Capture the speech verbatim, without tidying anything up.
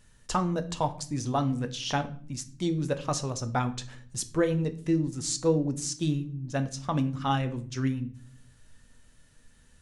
Tongue that talks, these lungs that shout, these thews that hustle us about, this brain that fills the skull with schemes, and its humming hive of dream.